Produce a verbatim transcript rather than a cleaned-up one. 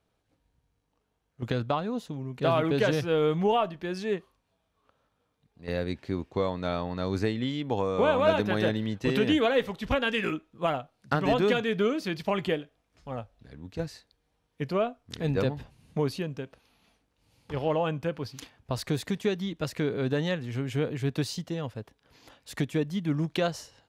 Lucas Barrios ou Lucas non, du Lucas P S G euh, Moura du P S G. Et avec euh, quoi on a, on a oseille libre, euh, ouais, on voilà, a des moyens limités. On te dit, voilà, il faut que tu prennes un des deux. Voilà. Tu un peux des prendre qu'un des deux, c'est, tu prends lequel voilà. Bah, Lucas. Et toi Ntep. Moi aussi Ntep. Et Roland Ntep aussi. Parce que ce que tu as dit, parce que euh, Daniel, je, je, je vais te citer en fait. Ce que tu as dit de Lucas